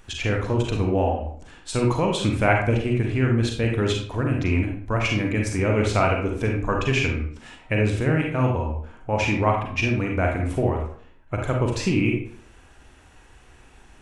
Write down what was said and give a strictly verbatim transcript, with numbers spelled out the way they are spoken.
his chair close to the wall, so close in fact that he could hear Miss Baker's grenadine brushing against the other side of the thin partition, at his very elbow, while she rocked gently back and forth, a cup of tea